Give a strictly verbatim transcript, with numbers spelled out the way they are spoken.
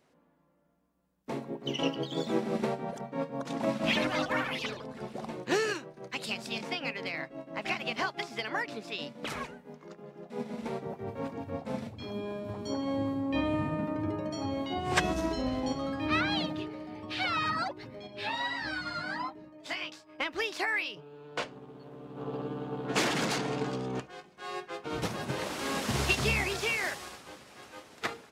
I can't see a thing under there. I've got to get help. This is an emergency. Ike! Help! Help! Thanks, and please hurry. He's here, he's here.